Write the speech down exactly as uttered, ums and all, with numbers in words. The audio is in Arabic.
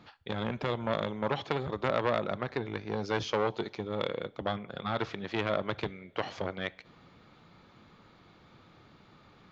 يعني أنت لمّا لمّا رُحت الغردقة بقى الأماكن اللي هي زي الشواطئ كده، طبعًا أنا عارف إن فيها أماكن تحفة هناك.